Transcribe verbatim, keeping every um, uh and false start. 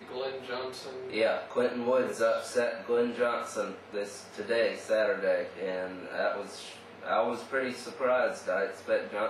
Glenn Johnson. Yeah, Quentin Woods upset Glenn Johnson this today, Saturday, and that was I was pretty surprised. I expect Johnson